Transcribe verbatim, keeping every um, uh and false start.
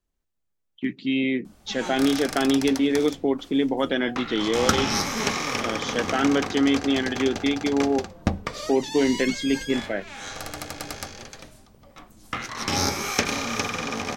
क्योंकि शैतानी शैतानी के लिए देखो स्पोर्ट्स के लिए बहुत एनर्जी चाहिए, और एक शैतान बच्चे में इतनी एनर्जी होती है कि वो स्पोर्ट्स को इंटेंसली खेल पाए।